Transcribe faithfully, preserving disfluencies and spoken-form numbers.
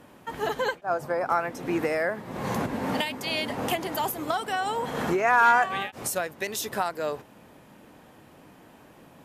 I was very honored to be there. And I did Kenton's awesome logo. Yeah. So I've been to Chicago